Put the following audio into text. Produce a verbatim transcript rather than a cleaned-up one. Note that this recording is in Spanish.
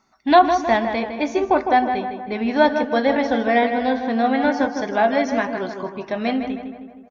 No obstante, es importante, debido a que puede resolver algunos fenómenos observables macroscópicamente.